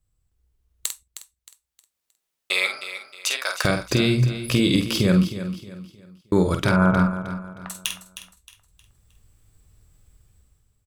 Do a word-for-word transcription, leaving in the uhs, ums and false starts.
Kati ki ikian utara